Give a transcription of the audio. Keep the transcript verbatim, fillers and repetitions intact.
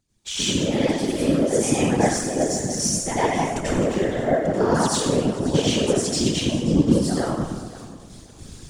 She had to feel the same restlessness that had tortured her the last week when she was teaching in Uzo.